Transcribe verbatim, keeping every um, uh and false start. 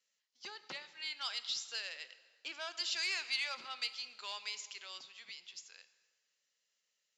You're definitely not interested. If I were to show you a video of her making gourmet Skittles, would you be interested?